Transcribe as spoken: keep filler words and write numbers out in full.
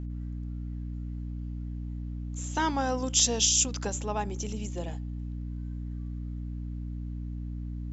самая лучшая шутка словами телевизора